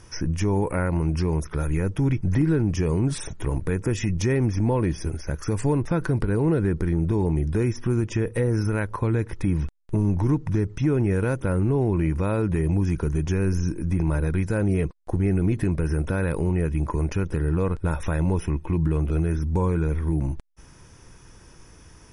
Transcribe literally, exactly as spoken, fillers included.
Joe Armond Jones claviaturi, Dylan Jones trompetă și James Mollison saxofon fac împreună de prin două mii doisprezece Ezra Collective, un grup de pionierat al noului val de muzică de jazz din Marea Britanie, cum e numit în prezentarea uneia din concertele lor la faimosul club londonez Boiler Room.